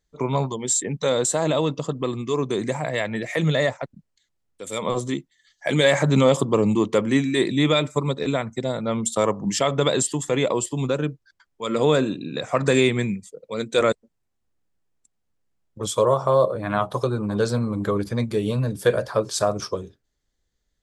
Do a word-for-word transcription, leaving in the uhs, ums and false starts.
رونالدو ميسي، انت سهل قوي تاخد بالندور، ده دي حق- يعني ده حلم لاي حد. انت فاهم قصدي؟ حلم لاي حد ان هو ياخد بالندور. طب ليه ليه ليه بقى الفورمه تقل عن كده؟ انا مستغرب، مش عارف ده بقى اسلوب فريق او اسلوب مدرب، ولا هو الحوار ده جاي منه ف- ولا انت إيه رايك؟ بصراحة يعني أعتقد إن لازم من الجولتين الجايين الفرقة تحاول تساعده شوية.